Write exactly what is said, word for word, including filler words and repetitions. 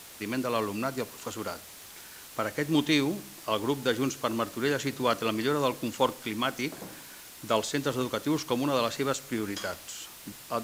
de l'alumnat i el professorat. Per aquest motiu, el grup de Junts per Martorell ha situat la millora del confort climàtic dels centres educatius com una de les seves prioritats.